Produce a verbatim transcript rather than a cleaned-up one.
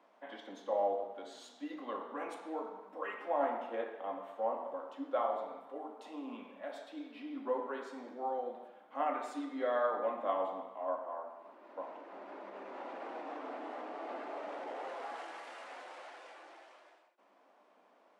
Just installed the Spiegler Rennsport brake line kit on the front of our two thousand fourteen S T G Road Racing World Honda C B R one thousand R R front.